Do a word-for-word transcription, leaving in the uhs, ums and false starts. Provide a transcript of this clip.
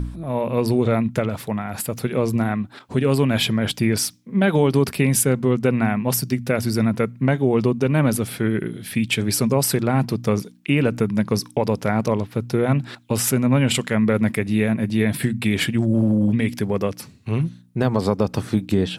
az órán telefonálsz, tehát hogy az nem, hogy azon es em est írsz, megoldott kényszerből, de nem, azt, hogy diktálsz üzenetet, megoldott, de nem ez a fő feature, viszont az, hogy látod az életednek az adatát alapvetően, az szerintem nagyon sok embernek egy ilyen, egy ilyen függés, hogy ú, még több adat. Hm? Nem az adat a függés,